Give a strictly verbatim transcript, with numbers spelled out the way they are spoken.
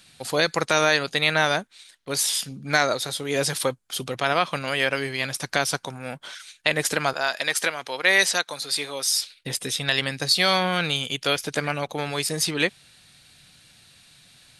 Como fue deportada y no tenía nada, pues nada, o sea, su vida se fue súper para abajo, ¿no? Y ahora vivía en esta casa como en extrema, en extrema pobreza, con sus hijos, este, sin alimentación y, y todo este tema, ¿no? Como muy sensible.